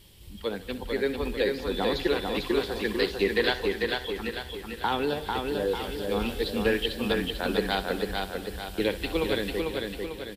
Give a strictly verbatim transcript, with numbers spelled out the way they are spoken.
Ponerte un poquito en contexto. Digamos que el artículo sesenta y siete de la habla, habla de la educación es un derecho fundamental de cada, de cada, de cada. Y el artículo cuarenta y cuatro